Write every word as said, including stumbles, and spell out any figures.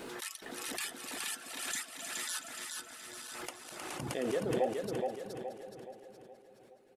And the other, and the other, and the other.